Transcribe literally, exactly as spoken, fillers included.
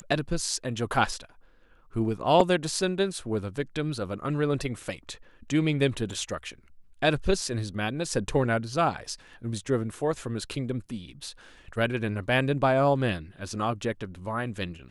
Oedipus and Jocasta, who with all their descendants were the victims of an unrelenting fate, dooming them to destruction. Oedipus, in his madness, had torn out his eyes, and was driven forth from his kingdom Thebes, dreaded and abandoned by all men as an object of divine vengeance.